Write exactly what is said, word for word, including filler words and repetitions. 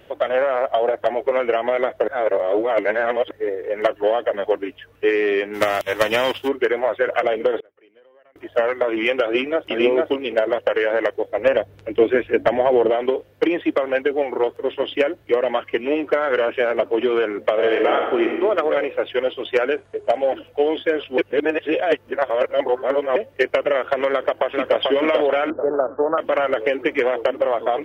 Costanera, ahora estamos con el drama de las personas drogadas, eh, en la cloaca, mejor dicho. Eh, en la, el Bañado Sur queremos hacer a la inversa. Primero garantizar las viviendas dignas y dignas culminar las tareas de la Costanera. Entonces estamos abordando principalmente con rostro social y ahora más que nunca, gracias al apoyo del Padre del Ajo y de todas las organizaciones sociales, estamos consensuando que está trabajando en la capacitación laboral en la zona para la gente que va a estar trabajando.